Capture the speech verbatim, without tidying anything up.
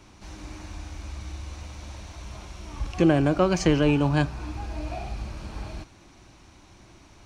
Cái này nó có cái series luôn ha.